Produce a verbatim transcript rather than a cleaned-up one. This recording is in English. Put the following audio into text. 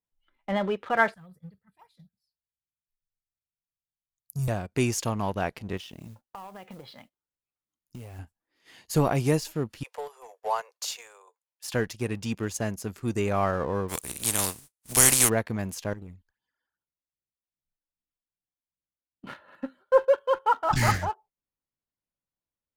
And then we put ourselves into professions. Yeah, based on all that conditioning. All that conditioning. Yeah. So I guess for people who want to start to get a deeper sense of who they are, or, you know, where do you recommend starting?